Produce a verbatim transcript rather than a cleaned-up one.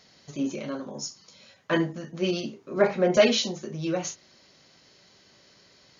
anesthesia in animals. And the, the recommendations that the U S